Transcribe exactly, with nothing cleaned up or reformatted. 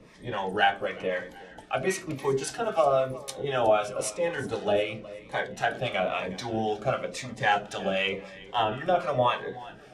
you know, rack right there. I basically put just kind of a, you know, a, a standard delay type, type thing, a, a dual, kind of a two-tap delay. Um, you're not going to want